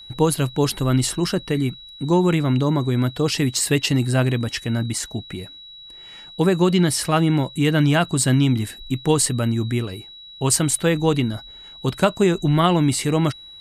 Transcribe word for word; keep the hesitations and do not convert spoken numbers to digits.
Pozdrav poštovani slušatelji, govori vam Domagoj Matošević, svećenik Zagrebačke nadbiskupije. Ove godine slavimo jedan jako zanimljiv i poseban jubilej. osamsto je godina od kako je u malom i siromašnom